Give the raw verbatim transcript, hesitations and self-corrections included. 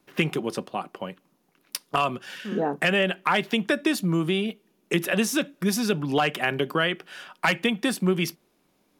think it was a plot point. Um, yeah. And then I think that this movie, it's this is a this is a like and a gripe. I think this movie's